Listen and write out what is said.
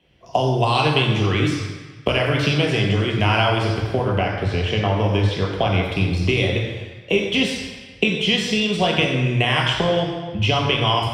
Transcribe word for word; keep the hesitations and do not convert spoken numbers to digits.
A lot of injuries, but every team has injuries, not always at the quarterback position, although this year plenty of teams did. It just, it just seems like a natural jumping off